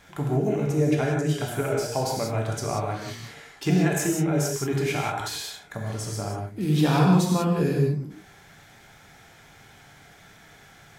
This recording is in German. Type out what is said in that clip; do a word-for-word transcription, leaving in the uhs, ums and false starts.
geboren und sie entscheiden sich dafür, als Hausmann weiterzuarbeiten. Kindererziehung als politischer Akt, kann man das so sagen? Ja, muss man. Äh